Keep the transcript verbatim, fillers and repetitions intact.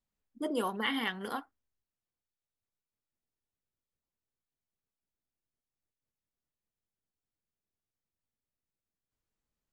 rất nhiều mã hàng nữa.